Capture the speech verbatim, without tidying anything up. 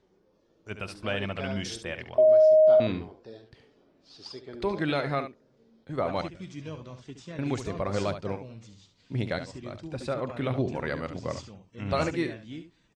että tästä tulee enemmän tämmöinen mysteeri. Mm. Tuo on kyllä ihan hyvä mainita. En muistiinpanoihin laittanut mihinkään kohtaan. Tässä on kyllä huumoria myös mukana. Mm. Tai ainakin